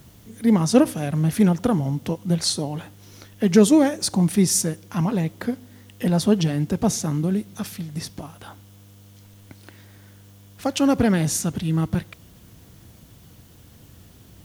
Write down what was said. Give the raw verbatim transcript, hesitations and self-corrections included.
rimasero ferme fino al tramonto del sole. E Giosuè sconfisse Amalek e la sua gente passandoli a fil di spada. Faccio una premessa prima, perché